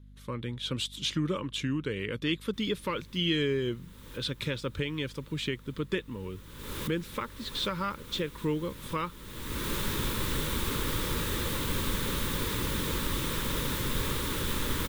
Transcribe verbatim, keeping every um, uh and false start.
funding, som slutter om tyve dage. Og det er ikke fordi, at folk de, øh, altså kaster penge efter projektet på den måde. Men faktisk så har Chad Kroeger fra